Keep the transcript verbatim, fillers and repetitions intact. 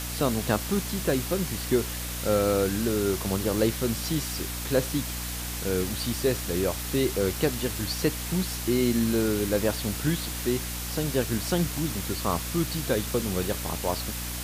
Ça, donc un petit iPhone, puisque euh, le comment dire l'iPhone six classique euh, ou six S d'ailleurs fait euh, quatre virgule sept pouces et le, la version Plus fait cinq virgule cinq pouces, donc ce sera un petit iPhone on va dire par rapport à ce qu'on